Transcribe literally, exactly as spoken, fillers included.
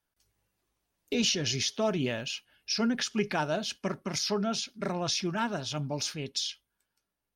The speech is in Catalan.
Eixes històries són explicades per persones relacionades amb els fets.